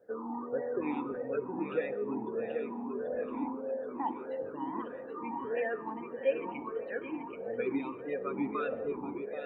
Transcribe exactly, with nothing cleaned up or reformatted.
Let's see, let's see Jackson. Maybe I'll see if I can find it.